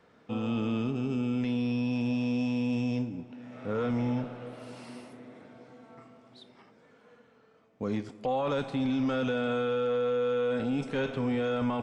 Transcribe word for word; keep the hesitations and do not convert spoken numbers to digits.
آمين. وإذ قالت الملائكة يا مريم